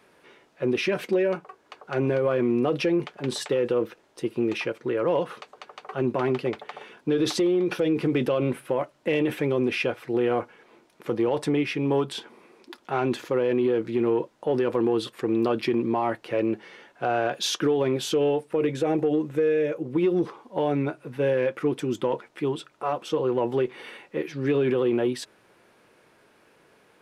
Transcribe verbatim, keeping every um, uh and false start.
in the shift layer, and now I'm nudging instead of taking the shift layer off and banking. Now the same thing can be done for anything on the shift layer, for the automation modes, and for any of, you know, all the other modes from nudging, marking, uh, scrolling. So for example, the wheel on the Pro Tools dock feels absolutely lovely. It's really, really nice.